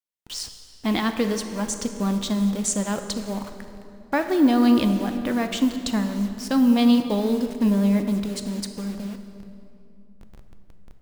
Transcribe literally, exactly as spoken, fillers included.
And after this rustic luncheon they set out to walk, hardly knowing in what direction to turn, so many old familiar inducements were there.